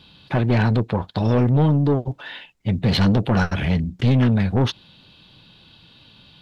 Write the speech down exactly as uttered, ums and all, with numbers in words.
estar viajando por todo el mundo, empezando por Argentina, me gusta.